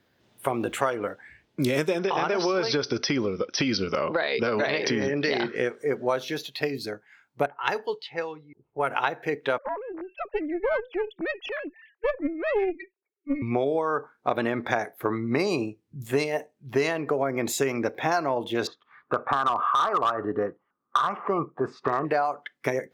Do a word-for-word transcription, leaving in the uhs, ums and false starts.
from the trailer. Yeah, and, and, Honestly, and that was just a teaser, teaser though. Right, that was right. Teaser. Indeed, yeah. it, it was just a teaser. But I will tell you what I picked up. Something you just mentioned that made more of an impact for me than, than going and seeing the panel, just the panel highlighted it. I think the standout ca-